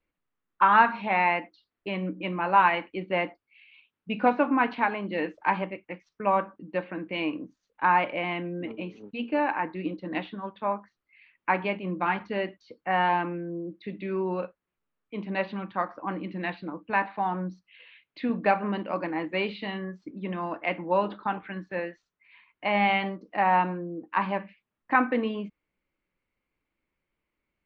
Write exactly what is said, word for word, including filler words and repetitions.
I've had in in my life is that because of my challenges, I have e- explored different things. I am a Mhm. speaker. I do international talks. I get invited um, to do international talks on international platforms, to government organizations, you know, at world conferences. And um, I have companies